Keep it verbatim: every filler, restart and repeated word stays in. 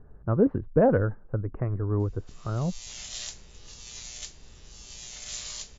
"Now this is better," said the Kangaroo with a smile.